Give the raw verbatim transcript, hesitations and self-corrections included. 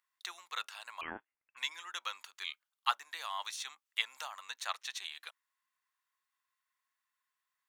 ഏറ്റവും പ്രധാനമാണ് നിങ്ങളുടെ ബന്ധത്തിൽ അതിന്റെ ആവശ്യം എന്താണെന്ന് ചർച്ച ചെയ്യുക.